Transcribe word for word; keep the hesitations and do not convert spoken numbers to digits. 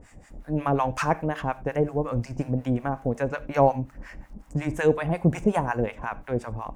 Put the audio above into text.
มาลองพักนะครับจะได้รู้ว่าเออจริงๆมันดีมากผมจะยอมรีเซิร์ฟไว้ให้คุณพิทยาเลยครับโดยเฉพาะ